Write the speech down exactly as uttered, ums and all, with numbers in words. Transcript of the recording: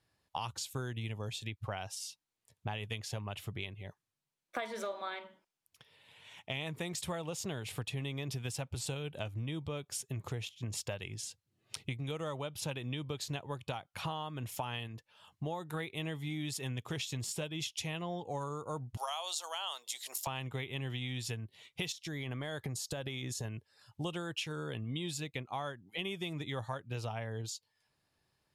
Oxford University Press. Maddie, thanks so much for being here. Pleasure's all mine. And thanks to our listeners for tuning into this episode of New Books in Christian Studies. You can go to our website at new books network dot com and find more great interviews in the Christian Studies channel, or, or browse around. You can find great interviews in history and American studies and literature and music and art, anything that your heart desires.